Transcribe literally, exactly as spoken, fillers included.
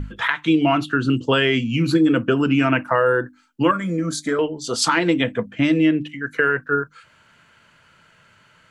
packing monsters in play, using an ability on a card, learning new skills, assigning a companion to your character.